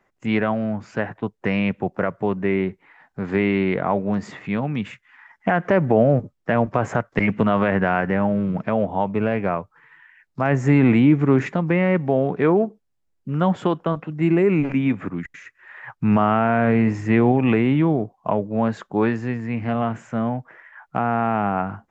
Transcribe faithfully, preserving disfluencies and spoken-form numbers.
tira um certo tempo para poder ver alguns filmes, é até bom, é um passatempo, na verdade, é um, é um hobby legal. Mas e livros também é bom. Eu não sou tanto de ler livros, mas eu leio algumas coisas em relação